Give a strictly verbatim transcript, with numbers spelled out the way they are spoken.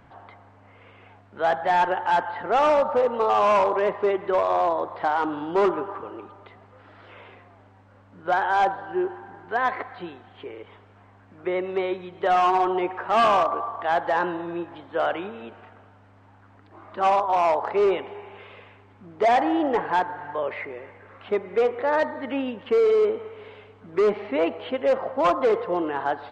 و در اطراف معارف دعا تأمل کنید و از وقتی که به میدان کار قدم میگذارید تا آخر در این حد باشه که به قدری که به فکر خودتون هست